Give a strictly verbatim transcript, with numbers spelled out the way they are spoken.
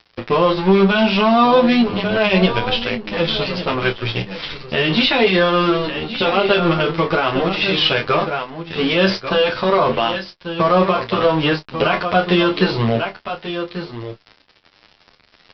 Pozwól wężowi... Nie, nie tego jeszcze, jeszcze zastanowię później. Dzisiaj tematem programu dzisiejszego jest choroba. Choroba, którą jest brak patriotyzmu.